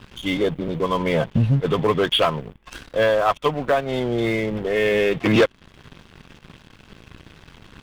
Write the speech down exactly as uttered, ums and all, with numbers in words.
και για την οικονομία mm-hmm. για το πρώτο εξάμηνο. Ε, αυτό που κάνει ε, τη διαφορά